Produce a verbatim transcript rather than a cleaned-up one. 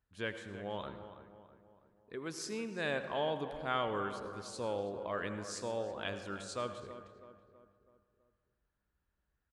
Objection one. It would seem that all the powers of the soul are in the soul as their subject.